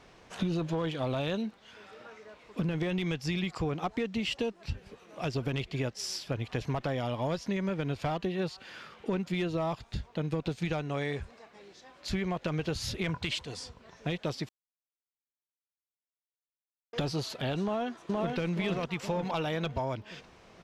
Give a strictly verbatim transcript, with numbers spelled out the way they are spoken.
Diese brauche ich allein. Und dann werden die mit Silikon abgedichtet. Also wenn ich die jetzt, wenn ich das Material rausnehme, wenn es fertig ist. Und wie gesagt, dann wird es wieder neu zugemacht, damit es eben dicht ist. Nicht? Dass die das ist einmal. Und dann, wie gesagt, die Form alleine bauen.